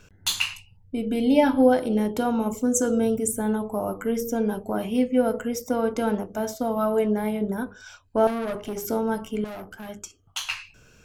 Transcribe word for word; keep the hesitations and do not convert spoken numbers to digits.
Biblia huwa inatoa mafunzo mengi sana kwa Wakristo, na kwa hivyo Wakristo wote wanapaswa wawe nayo na wawe wakisoma kila wakati.